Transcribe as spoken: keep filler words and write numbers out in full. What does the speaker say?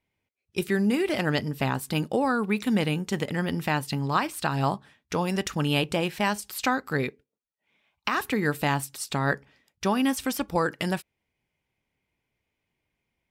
If you're new to intermittent fasting or recommitting to the intermittent fasting lifestyle, join the twenty-eight day Fast Start group. After your fast start, join us for support in the